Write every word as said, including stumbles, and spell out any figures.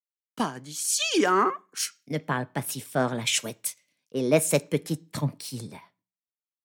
Pas d'ici, hein? Chut, ne parle pas si fort, la chouette, et laisse cette petite tranquille.